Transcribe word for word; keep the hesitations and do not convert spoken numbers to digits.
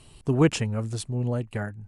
The Witching of this Moonlight Garden.